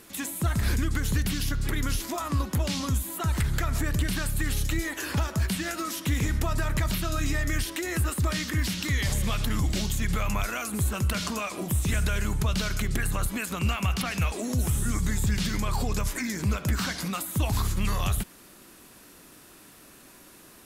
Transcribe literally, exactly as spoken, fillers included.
Тесак, любишь детишек, примешь ванну полную сак. Конфетки для стишки от дедушки и подарков целые мешки за свои грешки. Смотрю, у тебя маразм, Санта-Клаус. Я дарю подарки безвозмездно, намотай на ус. Любитель дымоходов и напихать в носок. Но